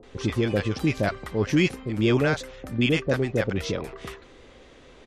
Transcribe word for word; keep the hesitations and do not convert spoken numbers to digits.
Posición da Xustiza. O xuíz enviounas directamente a prisión.